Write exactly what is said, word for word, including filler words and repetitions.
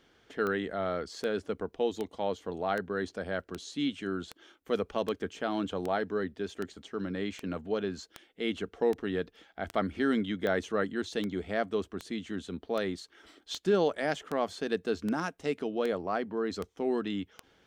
Secretary uh, says the proposal calls for libraries to have procedures for the public to challenge a library district's determination of what is age appropriate. If I'm hearing you guys right, you're saying you have those procedures in place. Still, Ashcroft said it does not take away a library's authority